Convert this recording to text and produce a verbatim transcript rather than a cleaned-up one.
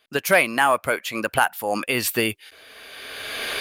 The train now approaching the platform is the